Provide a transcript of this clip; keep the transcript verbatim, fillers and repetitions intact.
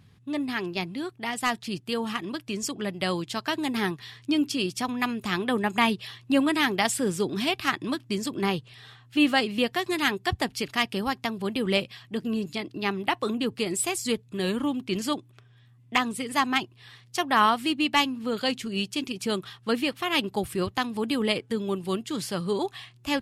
Ngân hàng Nhà nước đã giao chỉ tiêu hạn mức tín dụng lần đầu cho các ngân hàng, nhưng chỉ trong năm tháng đầu năm nay, nhiều ngân hàng đã sử dụng hết hạn mức tín dụng này. Vì vậy, việc các ngân hàng cấp tập triển khai kế hoạch tăng vốn điều lệ được nhìn nhận nhằm đáp ứng điều kiện xét duyệt nới room tín dụng đang diễn ra mạnh. Trong đó, vê pê Bank vừa gây chú ý trên thị trường với việc phát hành cổ phiếu tăng vốn điều lệ từ nguồn vốn chủ sở hữu theo